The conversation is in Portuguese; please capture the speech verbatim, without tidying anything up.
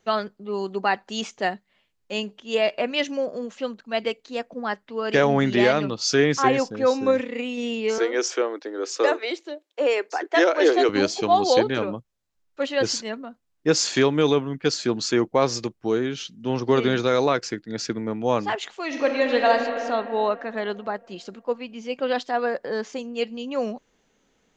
John- do, do Batista, em que é, é mesmo um filme de comédia que é com um ator Que é um indiano. indiano? Sim, sim, Ai, o que sim, eu me sim. Sim, rio. esse filme é muito Já engraçado. viste? Epá, Sim, Eu, tanto, mas eu, eu vi tanto um esse como filme no ao outro. cinema. Depois ver ao Esse, cinema. esse filme, eu lembro-me que esse filme saiu quase depois de uns Guardiões Sim. da Galáxia, que tinha sido no mesmo ano. Sabes que foi os Guardiões da Galáxia que salvou a carreira do Batista? Porque ouvi dizer que ele já estava eh, sem dinheiro nenhum.